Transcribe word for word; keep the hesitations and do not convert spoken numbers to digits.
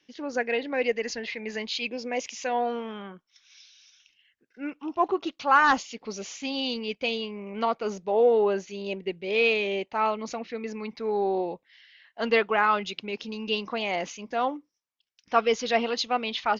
títulos, a grande maioria deles são de filmes antigos, mas que são um pouco que clássicos, assim, e tem notas boas em I M D B e tal. Não são filmes muito underground, que meio que ninguém conhece. Então, talvez seja relativamente fácil